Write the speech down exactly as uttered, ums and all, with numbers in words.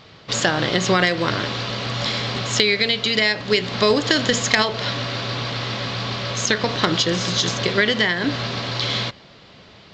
on it is what I want. So you're going to do that with both of the scalp circle punches. Just get rid of them.